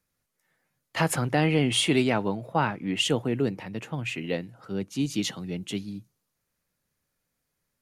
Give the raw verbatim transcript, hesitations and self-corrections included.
他曾担任叙利亚文化与社会论坛的创始人和积极成员之一。